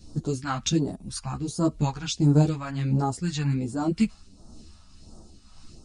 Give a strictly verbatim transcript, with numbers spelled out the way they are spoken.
To značenje u skladu sa pogrešnim verovanjem naslijeđenim iz antik